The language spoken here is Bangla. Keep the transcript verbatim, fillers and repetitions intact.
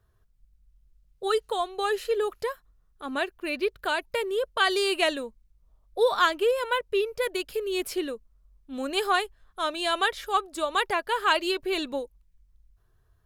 ওই কমবয়সী লোকটা আমার ক্রেডিট কার্ডটা নিয়ে পালিয়ে গেল। ও আগেই আমার পিনটা দেখে নিয়েছিল। মনে হয় আমি আমার সব জমা টাকা হারিয়ে ফেলবো।